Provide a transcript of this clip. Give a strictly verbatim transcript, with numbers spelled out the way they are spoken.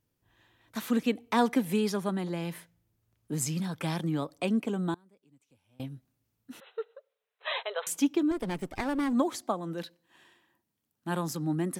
Dat voel ik in elke vezel van mijn lijf. We zien elkaar nu al enkele maanden in het geheim. En dat stiekem, dat maakt het allemaal nog spannender. Maar onze momenten